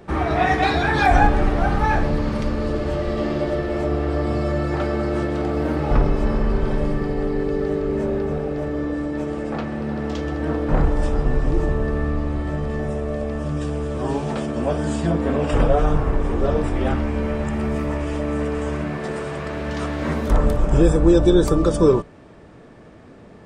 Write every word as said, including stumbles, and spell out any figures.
Que no será soldados que ya. Y ese güey ya tiene un caso de